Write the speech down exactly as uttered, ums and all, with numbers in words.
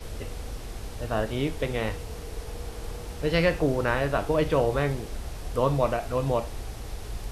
ไอ้สัตว์นี้เป็นไงไม่ใช่แค่กูนะไอ้สัตว์พวกไอ้โจแม่งโดนหมดอะโดนหมด